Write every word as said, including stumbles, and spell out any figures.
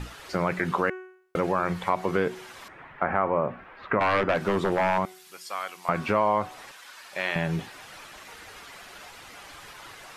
and like a gray that I wear on top of it. I have a scar that goes along the side of my jaw, and